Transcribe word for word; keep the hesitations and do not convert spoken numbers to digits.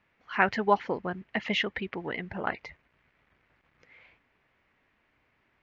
how to waffle when official people were impolite.